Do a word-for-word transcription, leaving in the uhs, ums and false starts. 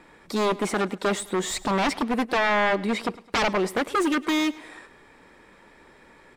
και τις ερωτικές τους σκηνές, και επειδή το Deuce είχε πάρα πολλές τέτοιες, γιατί